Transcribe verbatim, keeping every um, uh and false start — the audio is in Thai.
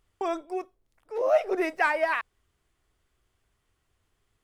มึงกูกูกูดีใจอ่ะ